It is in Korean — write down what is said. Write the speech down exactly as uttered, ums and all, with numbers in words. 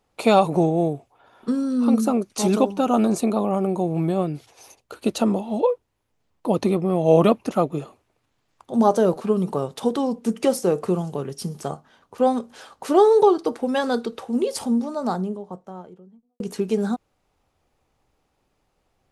하고 음, 항상 맞아. 즐겁다라는 생각을 하는 거 보면 그게 참 어, 어떻게 보면 어렵더라고요. 어, 맞아요. 그러니까요. 저도 느꼈어요. 그런 거를 진짜. 그런, 그런 걸 또 보면은 또 돈이 전부는 아닌 것 같다. 이런 생각이 들기는